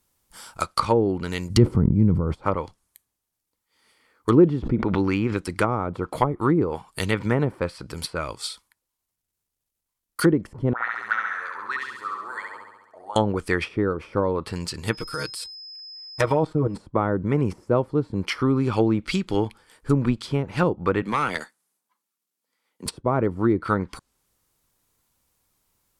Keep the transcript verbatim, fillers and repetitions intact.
A cold and indifferent universe huddle. Religious people believe that the gods are quite real and have manifested themselves. Critics cannot deny that religions of the world, along with their share of charlatans and hypocrites, have also inspired many selfless and truly holy people whom we can't help but admire. In spite of reoccurring